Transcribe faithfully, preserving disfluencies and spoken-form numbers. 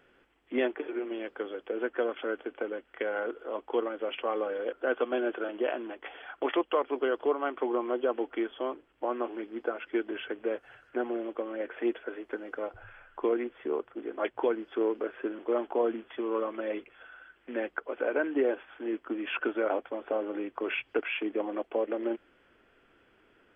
ilyen körülmények között, ezekkel a feltételekkel a kormányzást vállalja. Tehát a menetrendje ennek. Most ott tartunk, hogy a kormányprogram nagyjából kész van, vannak még vitás kérdések, de nem olyanok, amelyek szétfeszítenék a koalíciót. Ugye nagy koalícióról beszélünk, olyan koalícióról, amelynek az er em dé es nélkül is közel hatvan százalékos többsége van a parlament.